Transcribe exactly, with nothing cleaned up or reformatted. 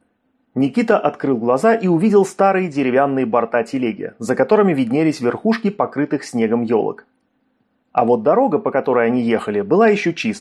Никита открыл глаза и увидел старые деревянные борта телеги, за которыми виднелись верхушки покрытых снегом елок. А вот дорога, по которой они ехали, была еще чистой.